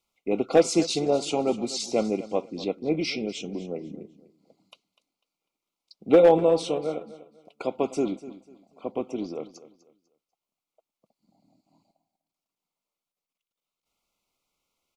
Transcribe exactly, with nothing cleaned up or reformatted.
Ya da kaç seçimden sonra bu sistemleri patlayacak? Ne düşünüyorsun bununla ilgili? Ve ondan sonra kapatır, kapatırız artık.